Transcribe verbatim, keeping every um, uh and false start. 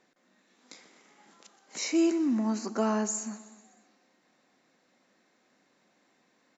фильм мосгаз